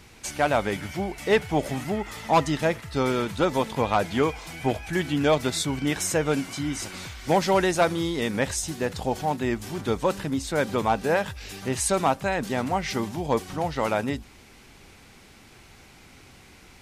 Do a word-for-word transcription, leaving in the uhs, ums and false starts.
Pascal avec vous et pour vous en direct de votre radio pour plus d'une heure de souvenirs soixante-dix. Bonjour les amis et merci d'être au rendez-vous de votre émission hebdomadaire. Et ce matin, eh bien moi je vous replonge dans l'année